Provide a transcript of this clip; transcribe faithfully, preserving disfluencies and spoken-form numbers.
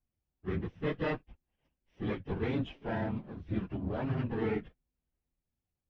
During the setup, select the range from zero to one hundred.